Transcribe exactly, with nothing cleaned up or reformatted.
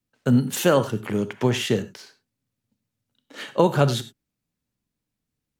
een felgekleurd pochet. Ook hadden ze